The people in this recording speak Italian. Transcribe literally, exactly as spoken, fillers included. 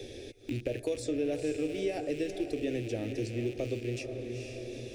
Il percorso della ferrovia è del tutto pianeggiante, sviluppato principalmente